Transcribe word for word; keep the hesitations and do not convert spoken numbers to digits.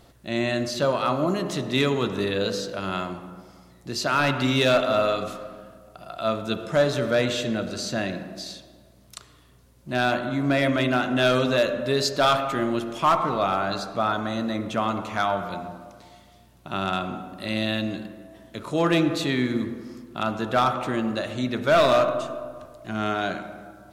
And so I wanted to deal with this, um, this idea of, of the preservation of the saints. Now, you may or may not know that this doctrine was popularized by a man named John Calvin. Um, and according to uh, the doctrine that he developed, uh,